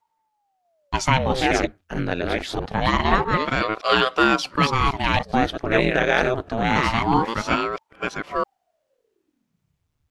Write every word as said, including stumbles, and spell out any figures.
Esa emoción, ándale, eso. Controlarlo, después por indagar, te voy a hacer un